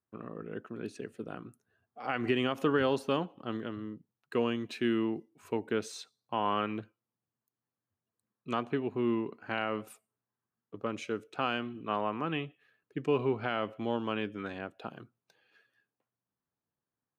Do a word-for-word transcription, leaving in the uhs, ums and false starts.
What can really say for them? I'm getting off the rails though. I'm, I'm going to focus on not the people who have a bunch of time, not a lot of money, people who have more money than they have time.